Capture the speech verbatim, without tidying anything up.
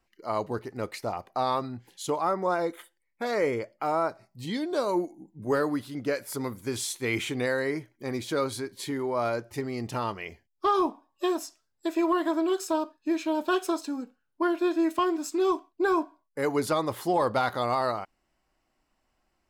uh, work at Nook Stop. Um, so I'm like, hey, uh, do you know where we can get some of this stationery? And he shows it to uh, Timmy and Tommy. Oh, yes. If you work at the Nook Stop, you should have access to it. Where did you find this note? No. It was on the floor back on our eye.